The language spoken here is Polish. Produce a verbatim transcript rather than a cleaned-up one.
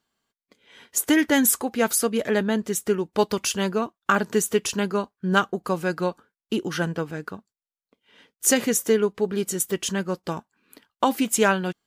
Styl ten skupia w sobie elementy stylu potocznego, artystycznego, naukowego i urzędowego. Cechy stylu publicystycznego to oficjalność,